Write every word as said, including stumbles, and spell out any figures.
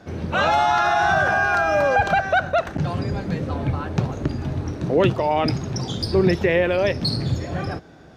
จองนี่มันเป็นสองบาทก่อนโอ้ยก่อนรุ่นในเจเลย